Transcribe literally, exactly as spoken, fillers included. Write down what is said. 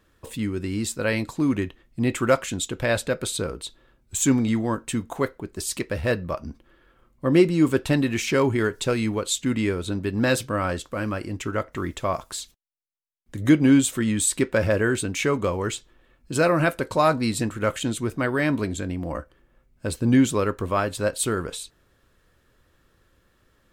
A few of these that I included in introductions to past episodes, assuming you weren't too quick with the skip ahead button. Or maybe you've attended a show here at Tell You What Studios and been mesmerized by my introductory talks. The good news for you skip-aheaders and showgoers is I don't have to clog these introductions with my ramblings anymore, as the newsletter provides that service.